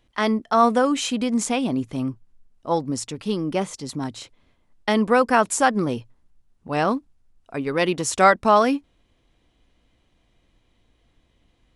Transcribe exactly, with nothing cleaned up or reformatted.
And although she didn't say anything, old Mister King guessed as much, and broke out suddenly, "Well, are you ready to start, Polly?"